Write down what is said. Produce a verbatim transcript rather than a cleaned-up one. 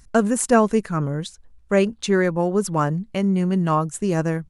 Of the stealthy comers, Frank Cheeryble was one and Newman Noggs the other.